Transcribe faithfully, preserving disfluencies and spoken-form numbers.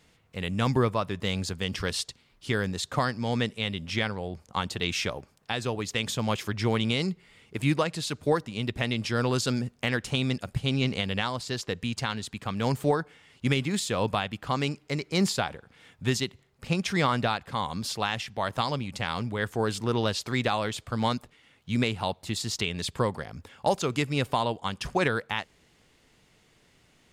and a number of other things of interest here in this current moment and in general on today's show. As always, thanks so much for joining in. If you'd like to support the independent journalism, entertainment, opinion, and analysis that B-Town has become known for, you may do so by becoming an insider. Visit patreon.com slash BartholomewTown, where for as little as three dollars per month, you may help to sustain this program. Also, give me a follow on Twitter at